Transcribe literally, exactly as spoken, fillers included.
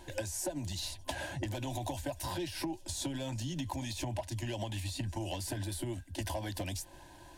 samedi. Il va donc encore faire très chaud ce lundi, des conditions particulièrement difficiles pour celles et ceux qui travaillent en extérieur.